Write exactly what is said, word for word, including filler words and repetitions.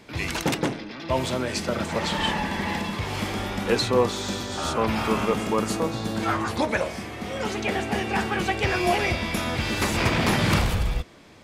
Vamos a necesitar refuerzos. ¿Esos son tus refuerzos? ¡Escúpelo! No sé quién está detrás, pero sé quién los mueve.